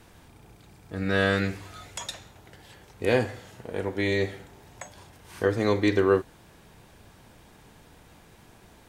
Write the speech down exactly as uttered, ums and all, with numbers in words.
And then, yeah, it'll be, everything will be the